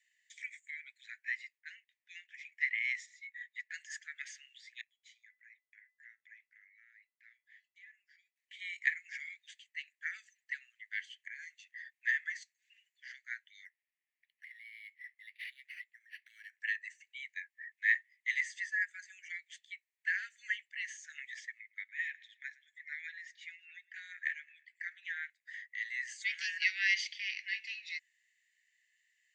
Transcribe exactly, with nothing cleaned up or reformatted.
claustrofóbicos até de tanto ponto de interesse, de tanta exclamaçãozinha que tinha pra ir pra cá, pra ir pra lá e tal. E era um jogo que, eram jogos que tentavam ter um universo grande, né? Mas como o jogador ele, ele tinha que seguir uma história pré-definida, né? Eles fizeram, faziam jogos que davam a impressão de ser muito abertos, mas no final eles tinham muita, era muito encaminhado. Eles só eram... Eu acho que, não entendi.